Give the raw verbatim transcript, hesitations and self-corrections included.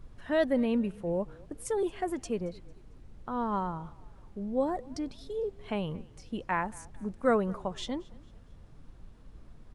Heard the name before, but still he hesitated. Ah, what did he paint? He asked with growing caution.